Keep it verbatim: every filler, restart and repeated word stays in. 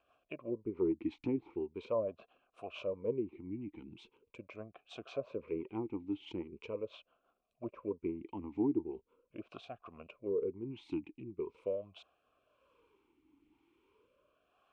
It would be very distasteful, besides, for so many communicants to drink successively out of the same chalice, which would be unavoidable if the sacrament were administered in both forms.